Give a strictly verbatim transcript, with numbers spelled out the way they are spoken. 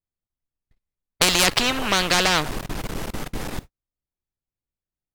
Eliakim Mangala.